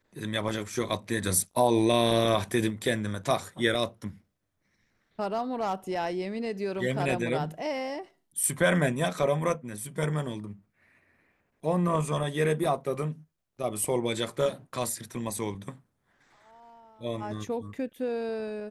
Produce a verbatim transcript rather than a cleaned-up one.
Dedim yapacak bir şey yok, atlayacağız. Allah dedim kendime, tak yere attım. Kara Murat ya, yemin ediyorum Yemin Kara Murat. ederim. E Süpermen ya, Kara Murat ne? Süpermen oldum. Ondan sonra yere bir atladım. Tabii sol bacakta kas yırtılması oldu. Aa, Ondan çok sonra. kötü.